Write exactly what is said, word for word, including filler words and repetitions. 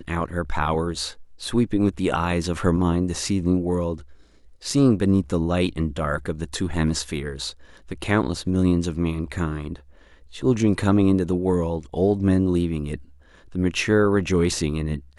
out her powers, sweeping with the eyes of her mind the seething world, seeing beneath the light and dark of the two hemispheres the countless millions of mankind, children coming into the world, old men leaving it, the mature rejoicing in it,